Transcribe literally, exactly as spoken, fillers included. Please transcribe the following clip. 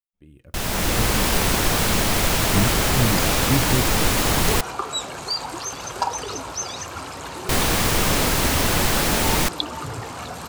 be a